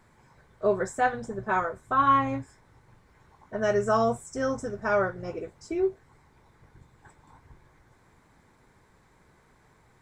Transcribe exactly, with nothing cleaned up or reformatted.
over seven to the power of five, and that is all still to the power of negative two.